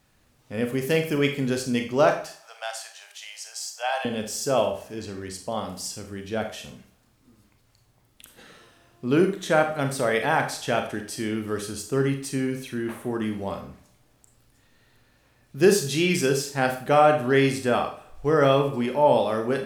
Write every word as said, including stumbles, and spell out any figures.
And if we think that we can just neglect the message of Jesus, that in itself is a response of rejection. Luke chapter, I'm sorry, Acts chapter two, verses thirty-two through forty-one. This Jesus hath God raised up, whereof we all are witnesses.